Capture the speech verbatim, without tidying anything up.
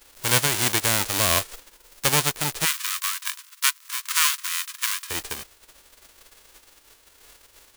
Whenever he began to laugh, there was a contagious hate him.